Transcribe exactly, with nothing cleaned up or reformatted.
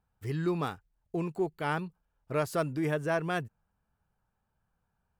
भिल्लूमा उनको काम र सन् दुई हजारमा